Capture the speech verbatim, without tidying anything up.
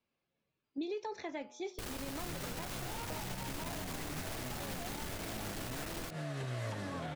Militant très actif, il est membre de Passion Sport.